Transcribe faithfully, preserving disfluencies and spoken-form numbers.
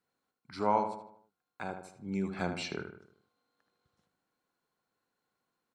Drought at New Hampshire.